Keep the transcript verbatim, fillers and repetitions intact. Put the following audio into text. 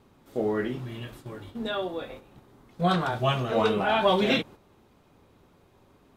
forty. We made it forty. No way. One lap. One lap. One lap. Well, we did.